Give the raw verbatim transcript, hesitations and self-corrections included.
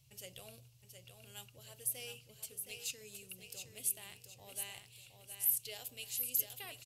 I don't, I don't know what I have to say to make sure you don't miss that, all that stuff. Make sure you subscribe.